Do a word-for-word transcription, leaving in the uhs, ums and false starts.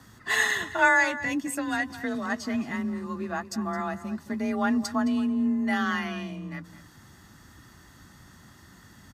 All right, thank you so much for watching, and we will be back tomorrow, I think, for day one twenty-nine.